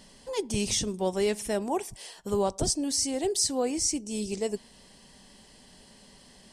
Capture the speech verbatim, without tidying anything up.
i d-yekcem Buḍyaf tamurt d waṭas n usirem swayes i d-yegla deg